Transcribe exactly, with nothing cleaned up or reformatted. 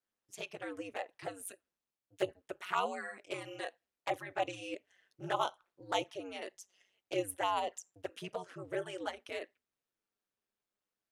take it or leave it, because the, the power in everybody not liking it is that the people who really like it